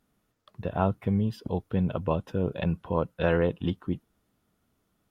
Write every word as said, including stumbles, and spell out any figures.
The alchemist opened a bottle and poured a red liquid.